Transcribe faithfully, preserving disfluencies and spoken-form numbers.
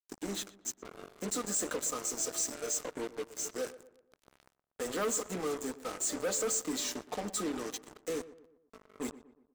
conditions, into the circumstances of Sylvester Holbrook's death. Nigerians demanded that Sylvester's case should come to a logical end, with